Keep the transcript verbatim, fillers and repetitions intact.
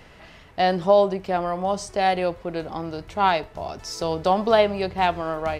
And hold the camera more steady or put it on the tripod. So don't blame your camera right